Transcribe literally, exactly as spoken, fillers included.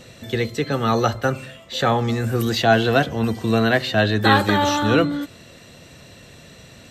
gerekecek ama Allah'tan Xiaomi'nin hızlı şarjı var. Onu kullanarak şarj ederiz diye düşünüyorum.